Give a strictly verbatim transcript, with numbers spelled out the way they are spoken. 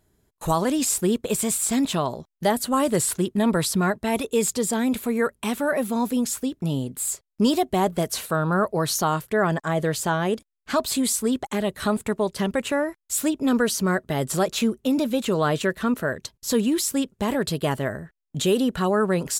Quality sleep is essential. That's why the Sleep Number Smart Bed is designed for your ever-evolving sleep needs. Need a bed that's firmer or softer on either side? Helps you sleep at a comfortable temperature? Sleep Number Smart Beds let you individualize your comfort, so you sleep better together. J D Power ranks